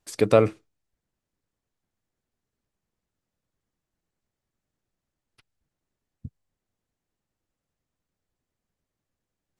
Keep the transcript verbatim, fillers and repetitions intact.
¿Qué tal?